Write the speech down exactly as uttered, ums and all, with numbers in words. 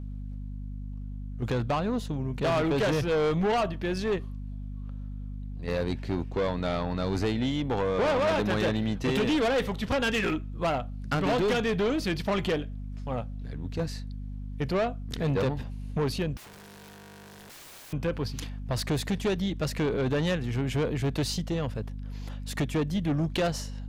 Lucas Barrios ou Lucas ah, du Lucas P S G euh, Moura du P S G. Et avec euh, quoi on a on a oseille libre, ouais, on voilà, a des moyens limités. On te dit voilà, il faut que tu prennes un des deux. Voilà. Un tu prends qu'un des deux, c'est tu prends lequel. Voilà. Bah, Lucas. Et toi? Ntep. Moi aussi Ntep. Ntep aussi. Parce que ce que tu as dit, parce que euh, Daniel, je, je, je vais te citer en fait. Ce que tu as dit de Lucas